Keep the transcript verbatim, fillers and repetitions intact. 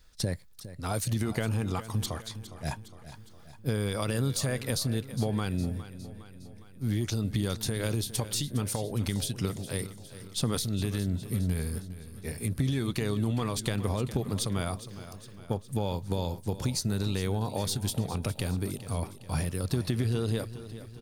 tag. Nej, fordi vi vil gerne have en lang kontrakt. Ja. Øh, og det andet tag er sådan et, hvor man i virkeligheden bliver tag, er det top ti, man får en gennemsnitsløn af, som er sådan lidt en, en, ja, en billig udgave, nogen man også gerne vil holde på, men som er, hvor, hvor, hvor, hvor prisen er det lavere, også hvis nogle andre gerne vil ind og, og have det. Og det er jo det, vi havde her